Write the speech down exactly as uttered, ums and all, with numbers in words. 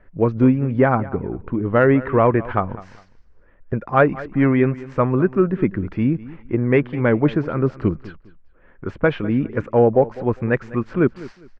was doing Yago to a very crowded house, and I experienced some little difficulty in making my wishes understood, especially as our box was next to Slip's,